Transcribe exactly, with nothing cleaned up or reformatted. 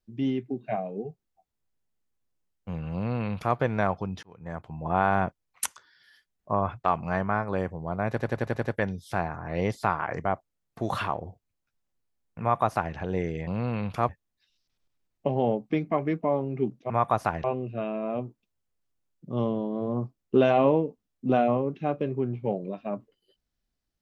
B ภูเขาอืมถ้าเป็นแนวคุณฉุนเนี่ยผมว่าอ๋อตอบง่ายมากเลยผมว่าน่าจะจะจะจะจะเป็นสายสายแบบภูเขามากกว่าสายทะเลอืมครับโอ้โหปิงปองปิงปองถูกต้องมากกว่าสายครับอ๋อแล้วแล้วถ้าเป็นคุณชงล่ะครับ